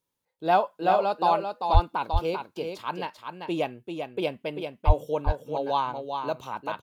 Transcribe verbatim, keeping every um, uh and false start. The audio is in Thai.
แล้วแล้วแล้วตอนตอนตัดเค้กเจ็ดชั้นน่ะเปลี่ยนเปลี่ยนเปลี่ยนเป็นเอาคนมาวางแล้วผ่าตัด